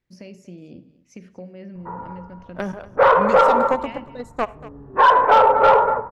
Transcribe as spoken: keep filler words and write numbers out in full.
Não sei se, se ficou mesmo a mesma tradução. Uhum. Só me conta um pouco da história.